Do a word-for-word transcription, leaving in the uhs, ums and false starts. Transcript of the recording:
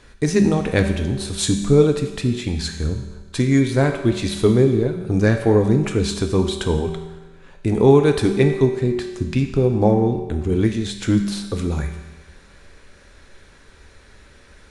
Is it not evidence of superlative teaching skill to use that which is familiar and therefore of interest to those taught, in order to inculcate the deeper moral and religious truths of life?